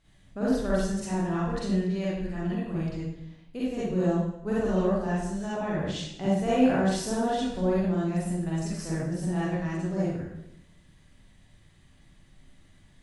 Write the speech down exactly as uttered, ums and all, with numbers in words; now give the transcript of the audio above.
Most persons have an opportunity of becoming acquainted, if they will, with the lower classes of Irish, as they are so much employed among us in domestic service and other kinds of labor.